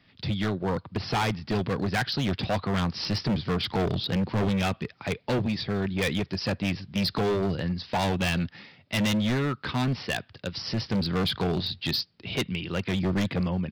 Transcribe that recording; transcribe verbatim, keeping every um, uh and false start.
to your work besides Dilbert was actually your talk around systems versus goals. And growing up, I always heard you, you have to set these these goals and follow them. And then your concept of systems versus goals just hit me like a eureka moment.